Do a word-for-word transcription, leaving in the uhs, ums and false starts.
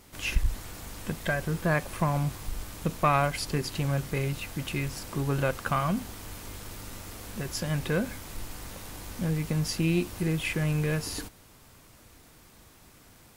the title tag from the parsed H T M L page, which is google dot com. Let's enter. As you can see, it is showing us